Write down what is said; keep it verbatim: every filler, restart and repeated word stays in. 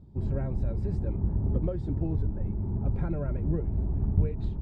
surround sound system, but most importantly, a panoramic roof, which